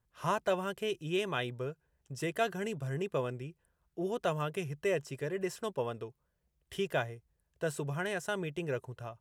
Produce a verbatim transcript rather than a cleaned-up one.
हा तव्हां खे ई एम आई बि जेका घणी भरणी पवंदी उहो तव्हां खे हिते अची करे ॾिसणो पवंदो। ठीक आहे त सुभाणे असां मीटिंग रखूं था।